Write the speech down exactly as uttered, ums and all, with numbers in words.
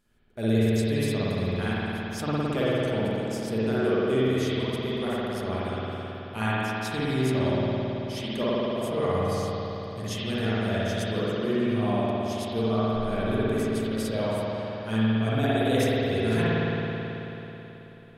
a lift to do something, and someone gave the confidence and said, no, look, do this, she wants to be a graphic designer. And two years on, she got off her arse, and she went out there, she's worked really hard, she's built up a little business for herself, and I met her yesterday.